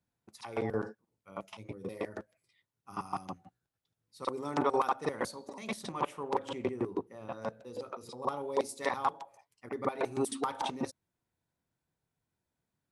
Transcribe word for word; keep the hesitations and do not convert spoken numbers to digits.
entire uh, king were there. Um, so we learned a lot there. So thanks so much for what you do. Uh, there's, a, there's a lot of ways to help everybody who's watching this.